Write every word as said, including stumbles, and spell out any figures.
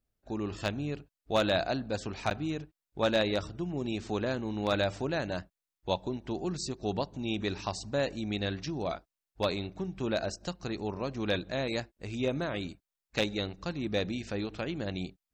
أكل الخمير ولا ألبس الحبير ولا يخدمني فلان ولا فلانة، وكنت ألصق بطني بالحصباء من الجوع، وإن كنت لأستقرئ الرجل الآية هي معي كي ينقلب بي فيطعمني،